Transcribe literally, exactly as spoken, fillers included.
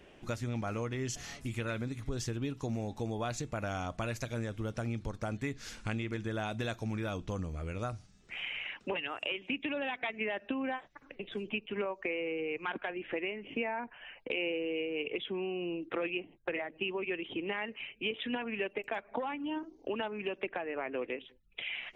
educación en valores y que realmente que puede servir como, como base para, para esta candidatura tan importante a nivel de la, de la comunidad autónoma, ¿verdad? Bueno, el título de la candidatura es un título que marca diferencia, eh, es un proyecto creativo y original y es una biblioteca Coaña, una biblioteca de valores.